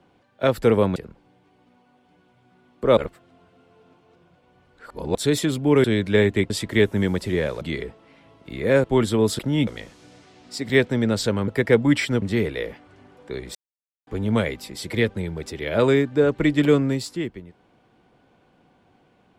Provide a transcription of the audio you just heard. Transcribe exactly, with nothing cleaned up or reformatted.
Автор Ваматин. Прораб. В процессе сбора для этой секретными материалами я пользовался книгами, секретными на самом как обычном деле. То есть, понимаете, секретные материалы до определенной степени.